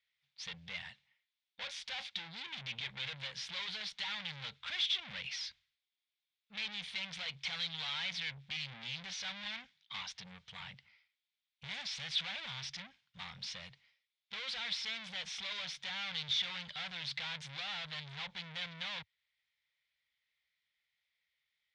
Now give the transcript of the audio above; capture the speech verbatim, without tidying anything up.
said Dad. What stuff do we need to get rid of that slows us down in the Christian race? Maybe things like telling lies or being mean to someone, Austin replied. Yes, that's right, Austin, Mom said. Those are sins that slow us down in showing others God's love and helping them know